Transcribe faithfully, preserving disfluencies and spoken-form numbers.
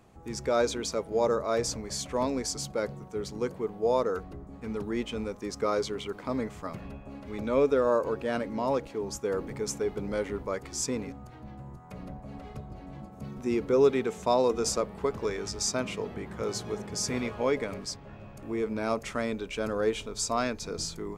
These geysers have water ice, and we strongly suspect that there's liquid water in the region that these geysers are coming from. We know there are organic molecules there because they've been measured by Cassini. The ability to follow this up quickly is essential because with Cassini-Huygens, we have now trained a generation of scientists who